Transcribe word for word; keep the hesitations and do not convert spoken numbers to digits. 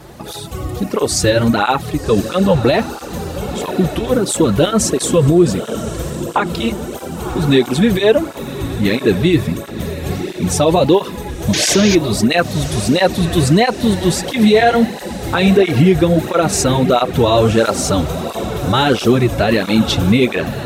que trouxeram da África o candomblé, sua cultura, sua dança e sua música. Aqui, os negros viveram e ainda vivem. Em Salvador, o sangue dos netos, dos netos, dos netos dos que vieram ainda irrigam o coração da atual geração, majoritariamente negra.